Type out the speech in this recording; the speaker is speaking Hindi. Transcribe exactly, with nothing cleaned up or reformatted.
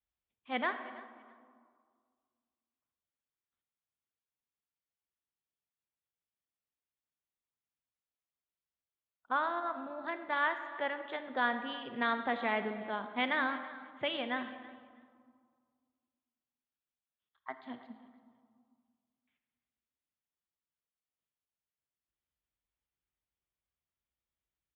है ना? अ, मोहनदास करमचंद गांधी नाम था शायद उनका, है ना? सही है ना? अच्छा, अच्छा।